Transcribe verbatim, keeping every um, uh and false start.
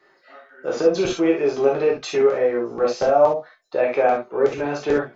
The sensor suite is limited to a Racel, Decca, Bridgemaster,